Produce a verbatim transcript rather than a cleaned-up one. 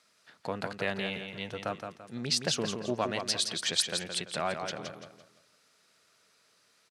kontakteja, niin, niin tota, mistä sun kuva metsästyksestä nyt sitten aikuisella?